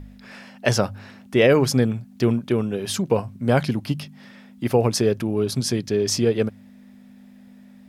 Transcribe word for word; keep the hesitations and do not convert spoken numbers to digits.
Altså, det er jo sådan en, det er jo en, det er jo en super mærkelig logik i forhold til, at du sådan set uh, siger, jamen,